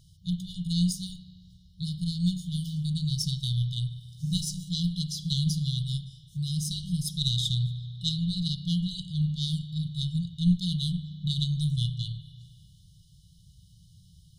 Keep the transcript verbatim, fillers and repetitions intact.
introduce the agreement framed under the Nicene Creed. This fact explains why the Nicene respiration can be rapidly impaired or even impeded during the meeting.